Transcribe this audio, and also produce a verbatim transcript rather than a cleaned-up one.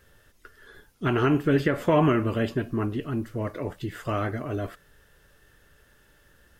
Anhand welcher Formel berechnet man die Antwort auf die Frage aller